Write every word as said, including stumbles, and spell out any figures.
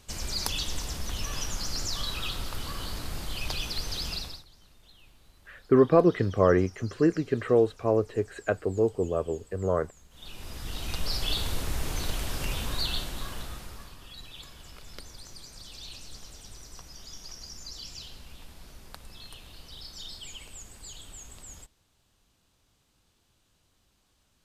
The Republican Party completely controls politics at the local level in Lawrence.